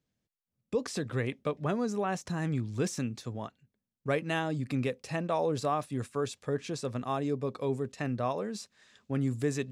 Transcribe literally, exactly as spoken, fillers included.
Books are great, but when was the last time you listened to one? Right now, you can get ten dollars off your first purchase of an audiobook over ten dollars when you visit